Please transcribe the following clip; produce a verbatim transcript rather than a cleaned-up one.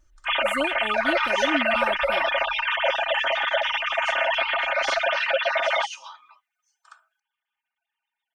जो ओवी करील मराठी.